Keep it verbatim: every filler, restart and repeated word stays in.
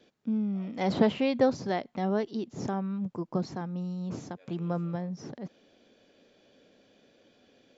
Mm, especially those that never eat some glucosamine supplements. uh,